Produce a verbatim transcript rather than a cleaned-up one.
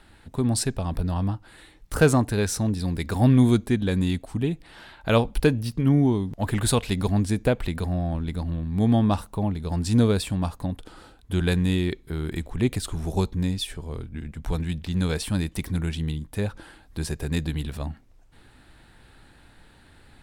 Commencer par un panorama très intéressant, disons, des grandes nouveautés de l'année écoulée. Alors peut-être dites-nous euh, en quelque sorte les grandes étapes, les grands, les grands moments marquants, les grandes innovations marquantes de l'année euh, écoulée. Qu'est-ce que vous retenez sur, euh, du, du point de vue de l'innovation et des technologies militaires de cette année deux mille vingt ?